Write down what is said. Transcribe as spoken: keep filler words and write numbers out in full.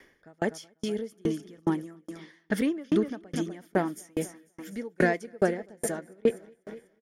атаковать и разделить Германию. Время ждут нападения Франции. В Белграде говорят о заговоре